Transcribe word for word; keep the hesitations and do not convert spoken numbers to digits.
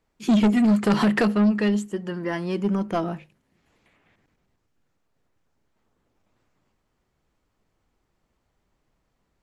Yedi nota var, kafamı karıştırdım yani yedi nota var.